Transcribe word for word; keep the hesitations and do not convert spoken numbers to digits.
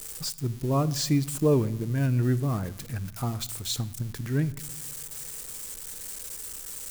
The blood ceased flowing. The men revived and asked for something to drink.